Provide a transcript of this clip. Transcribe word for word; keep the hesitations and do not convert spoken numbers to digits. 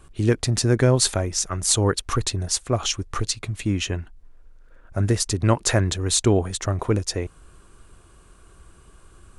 He looked into the girl's face and saw its prettiness flush with pretty confusion, and this did not tend to restore his tranquillity.